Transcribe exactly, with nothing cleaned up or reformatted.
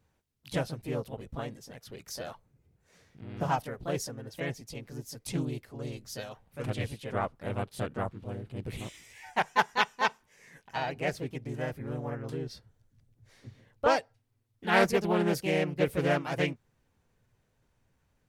Justin Fields won't be playing this next week, so mm. he'll have to replace him in his fantasy team because it's a two-week league. So for the championship, drop, I've had to start dropping players. Can you pick them up? I guess we could do that if we really wanted to lose. But Niners get to win in this game. Good for them. I think